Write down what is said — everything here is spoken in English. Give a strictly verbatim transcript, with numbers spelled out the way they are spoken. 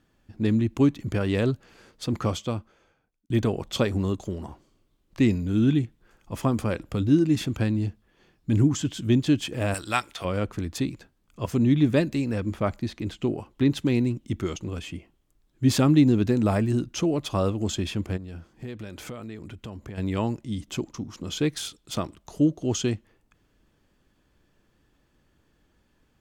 nemlig Brut Imperial, som koster lidt over tre hundrede kroner. Det er en nydelig og frem for alt pålidelig champagne, men husets vintage er langt højere kvalitet, og for nylig vandt en af dem faktisk en stor blindsmagning i Børsen-regi. Vi sammenlignede ved den lejlighed toogtredive rosé-champagner, heriblandt førnævnte Dom Pérignon i to tusind og seks, samt Krug Rosé,